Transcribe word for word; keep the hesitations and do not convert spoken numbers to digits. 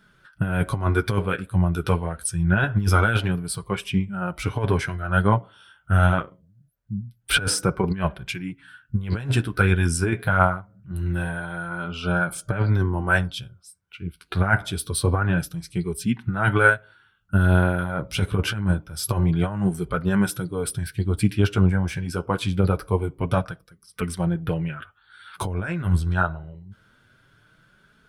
komandytowe i komandytowo-akcyjne, niezależnie od wysokości przychodu osiąganego przez te podmioty. Czyli nie będzie tutaj ryzyka, że w pewnym momencie, czyli w trakcie stosowania estońskiego C I T, nagle przekroczymy te sto milionów, wypadniemy z tego estońskiego C I T, jeszcze będziemy musieli zapłacić dodatkowy podatek, tak, tak zwany domiar. Kolejną zmianą